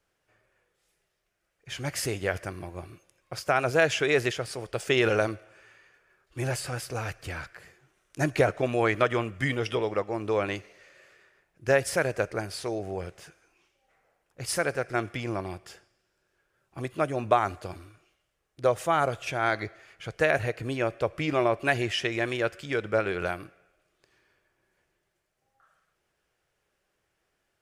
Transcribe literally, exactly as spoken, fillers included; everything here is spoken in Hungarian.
És megszégyeltem magam. Aztán az első érzés az volt a félelem. Mi lesz, ha ezt látják? Nem kell komoly, nagyon bűnös dologra gondolni, de egy szeretetlen szó volt. Egy szeretetlen pillanat, amit nagyon bántam. De a fáradtság és a terhek miatt, a pillanat nehézsége miatt kijött belőlem.